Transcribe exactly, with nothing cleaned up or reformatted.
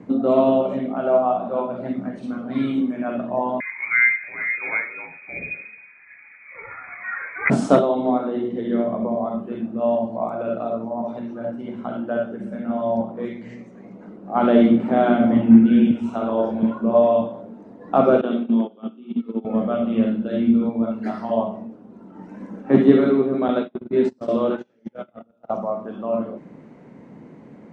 الدائم على أعدائهم أجمعين من الآن. السلام عليك يا أبا عبد الله وعلى الأرواح التي حلت بفنائك، عليك مني سلام الله أبدا ما بقيت وبقي الليل والنهار. هجب روح ملكوتی سالار شهید حضرت ابا عبدالله